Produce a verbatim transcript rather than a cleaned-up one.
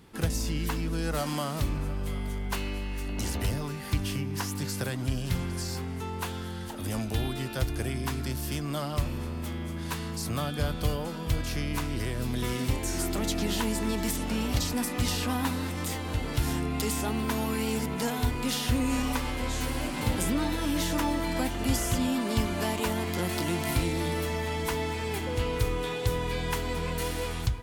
Красивый роман из белых и чистых страниц. В нем будет открытый финал с многоточием лиц. Строчки жизни беспечно спешат, ты со мной их допиши. Знаешь, рукописи синих горят от любви.